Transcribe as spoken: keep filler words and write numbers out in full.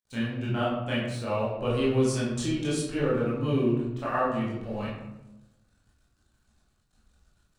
Jane did not think so, but he was in too dispirited a mood to argue the point.